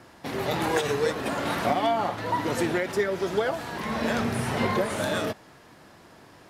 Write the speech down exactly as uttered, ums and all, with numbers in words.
Underworld Awakening. Ah, you gonna see Red Tails as well? Yeah. Okay. Yeah.